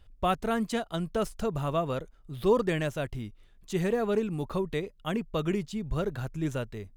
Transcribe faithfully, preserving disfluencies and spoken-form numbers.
पात्रांच्या अंतस्थ भावावर जोर देण्यासाठी चेहऱ्यावरील मुखवटे आणि पगडीची भर घातली जाते.